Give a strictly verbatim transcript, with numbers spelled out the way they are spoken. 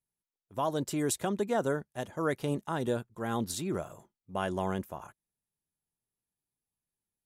Volunteers come together at Hurricane Ida Ground Zero by Lauren Fox.